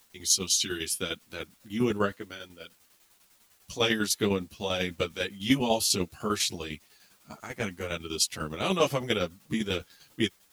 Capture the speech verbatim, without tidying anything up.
being so serious that, that you would recommend that players go and play, but that you also personally, I got to go down to this tournament. I don't know if I'm going to be the be